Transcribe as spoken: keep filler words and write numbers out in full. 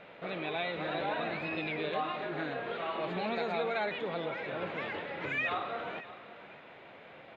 মেলায় হ্যাঁ মনে হচ্ছে আরেকটু ভালো লাগছে।